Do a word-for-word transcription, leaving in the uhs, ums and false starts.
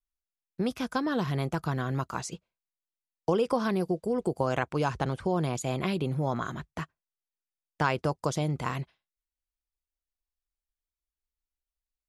Mikä kamala hänen takanaan makasi? Olikohan joku kulkukoira pujahtanut huoneeseen äidin huomaamatta? Tai tokko sentään.